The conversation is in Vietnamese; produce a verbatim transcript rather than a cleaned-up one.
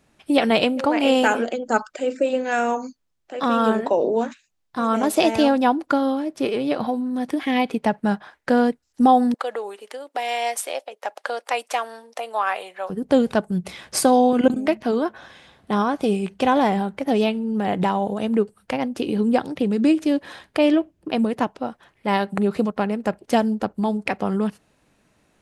Dạo này em Nhưng có mà em nghe tập là em tập thay phiên không? Thay phiên ờ, dụng cụ á hay ờ, nó là sẽ theo sao? nhóm cơ á chị. Ví dụ hôm thứ hai thì tập mà cơ mông cơ đùi, thì thứ ba sẽ phải tập cơ tay trong tay ngoài, rồi thứ tư tập xô lưng các Ừ. thứ á. Đó thì cái đó là cái thời gian mà đầu em được các anh chị hướng dẫn thì mới biết, chứ cái lúc em mới tập á, là nhiều khi một tuần em tập chân tập mông cả tuần luôn.